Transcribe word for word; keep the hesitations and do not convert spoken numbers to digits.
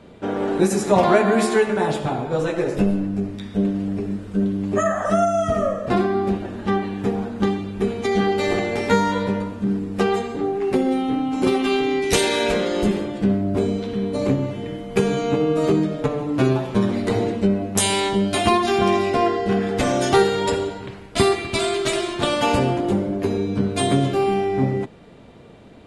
This is called Red Rooster in the Mash Pile. It goes like this.